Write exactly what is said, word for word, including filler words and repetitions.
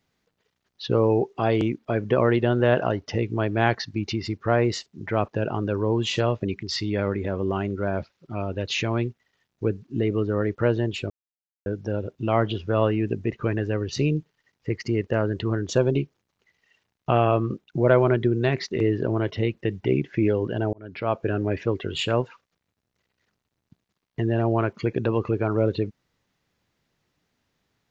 So I, I've already done that. I take my max B T C price, drop that on the rows shelf, and you can see I already have a line graph uh, that's showing with labels already present, showing the, the largest value that Bitcoin has ever seen, sixty-eight thousand two hundred seventy. Um, what I want to do next is I want to take the date field and I want to drop it on my filters shelf. And then I want to click, double click on relative